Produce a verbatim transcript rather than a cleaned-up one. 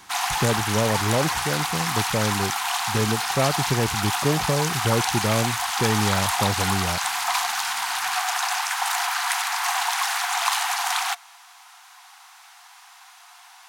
Ze hebben ze wel wat landsgrenzen. Dat zijn de Democratische Republiek Congo, Zuid-Soedan, Kenia, Tanzania.